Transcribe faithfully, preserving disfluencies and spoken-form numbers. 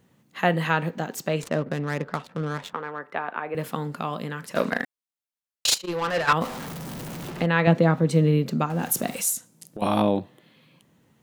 had had that space open right across from the restaurant I worked at. I get a phone call in October. She wanted out, and I got the opportunity to buy that space. Wow.